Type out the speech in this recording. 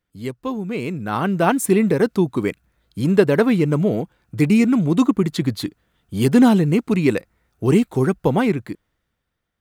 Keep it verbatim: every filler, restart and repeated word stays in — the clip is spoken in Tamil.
எப்பவுமே நான் தான் சிலிண்டர தூக்குவேன். இந்த தடவை என்னமோ திடீர்னு முதுகு பிடிச்சுக்கிச்சு, எதுனாலனே புரியல, ஒரே குழப்பமா இருக்கு.